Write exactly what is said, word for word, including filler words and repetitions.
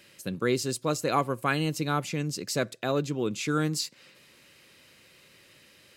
than braces. Plus, they offer financing options, accept eligible insurance.